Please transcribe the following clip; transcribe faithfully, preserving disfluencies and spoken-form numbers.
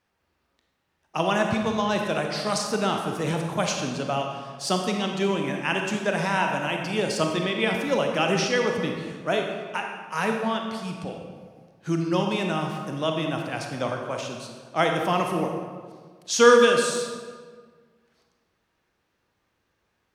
I want to have people in my life that I trust enough if they have questions about something I'm doing, an attitude that I have, an idea, something maybe I feel like God has shared with me, right? I, I want people who know me enough and love me enough to ask me the hard questions. All right, the final four. Service.